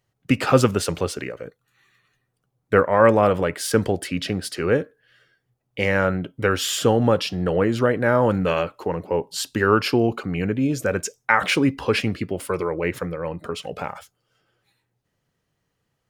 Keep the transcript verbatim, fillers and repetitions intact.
because of the simplicity of it. There are a lot of like simple teachings to it. And there's so much noise right now in the quote unquote spiritual communities that it's actually pushing people further away from their own personal path.